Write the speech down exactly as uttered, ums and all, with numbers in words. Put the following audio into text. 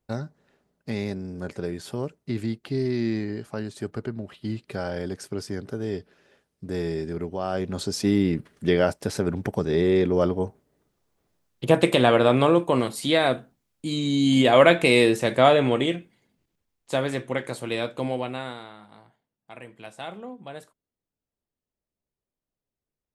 en el televisor y vi que falleció Pepe Mujica, el expresidente de, de, de Uruguay. No sé si llegaste a saber un poco de él o algo. Fíjate que la verdad no lo conocía y ahora que se acaba de morir, ¿sabes de pura casualidad cómo van a, a reemplazarlo? ¿Van a